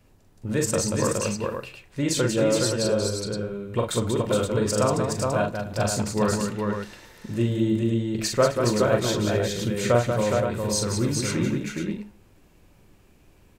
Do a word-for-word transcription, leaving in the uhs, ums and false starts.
This doesn't work. This doesn't work. These are just, just uh, blocks of wood that are placed down. That doesn't work. work. The, the extractor will actually keep track of if it's a real tree.